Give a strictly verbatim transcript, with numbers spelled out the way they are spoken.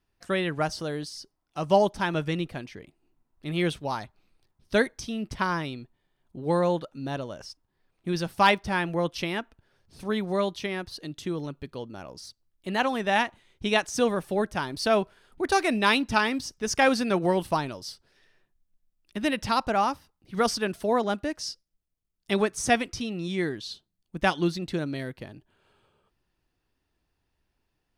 rated wrestlers of all time of any country. And here's why. thirteen-time world medalist. He was a five-time world champ, three world champs, and two Olympic gold medals. And not only that, he got silver four times. So we're talking nine times. This guy was in the world finals. And then to top it off, he wrestled in four Olympics and went seventeen years without losing to an American.